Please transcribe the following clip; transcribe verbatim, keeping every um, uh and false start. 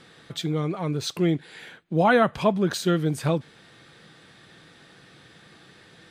Watching on, on the screen, why are public servants held